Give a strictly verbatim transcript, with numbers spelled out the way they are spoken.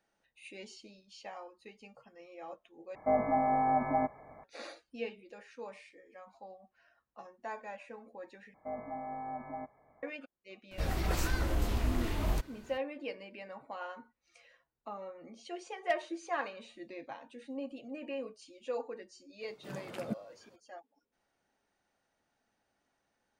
学习一下，我最近可能也要读个业余的硕士，然后嗯，大概生活就是瑞典那边。你在瑞典那边的话，嗯，就现在是夏令时对吧？就是内地那边有极昼或者极夜之类的现象吗？